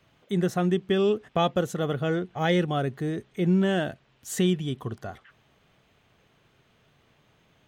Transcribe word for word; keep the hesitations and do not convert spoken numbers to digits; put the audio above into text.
இந்த சந்திப்பில் பாப்பரசர் அவர்கள் ஆயர்மாருக்கு என்ன செய்தியை கொடுத்தார்?